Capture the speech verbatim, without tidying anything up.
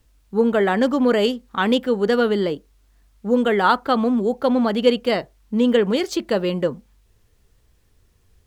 உங்கள் அணுகுமுறை அணிக்கு உதவவில்லை. உங்கள் ஆக்கமும் ஊக்கமும் அதிகரிக்க நீங்கள் முயற்சிக்க வேண்டும்.